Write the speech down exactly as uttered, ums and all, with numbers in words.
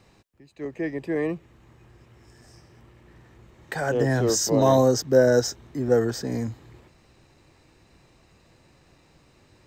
He's still kicking too, ain't he? Goddamn, smallest bass you've ever seen.